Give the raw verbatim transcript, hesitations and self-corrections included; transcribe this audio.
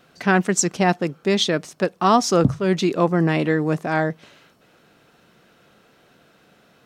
Conference of Catholic Bishops, but also a clergy overnighter with our